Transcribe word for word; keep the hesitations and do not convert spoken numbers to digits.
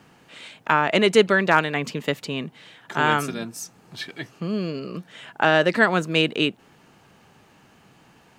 Uh, and it did burn down in nineteen fifteen. Coincidence. Um, hmm. Uh, the current one's made eight.